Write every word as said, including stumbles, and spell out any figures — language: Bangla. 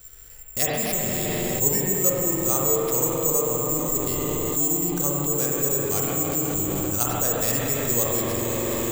হবিবুল্লাহপুর গ্রামের চরণতলা মন্দির থেকে তরুণীকান্ত ম্যানেজারের বাড়ি পর্যন্ত রাস্তায় ব্যারিকেড দেওয়া হয়েছে।